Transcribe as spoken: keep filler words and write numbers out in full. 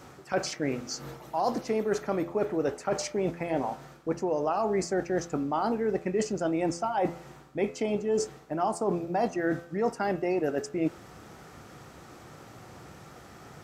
Touchscreens. All the chambers come equipped with a touchscreen panel, which will allow researchers to monitor the conditions on the inside, make changes, and also measure real-time data that's being